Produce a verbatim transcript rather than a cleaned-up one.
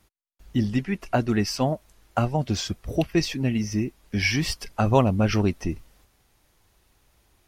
Il débute adolescent avant de se professionnaliser juste avant la majorité.